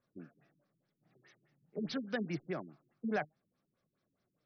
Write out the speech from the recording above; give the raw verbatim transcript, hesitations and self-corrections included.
Eso es bendición. Y la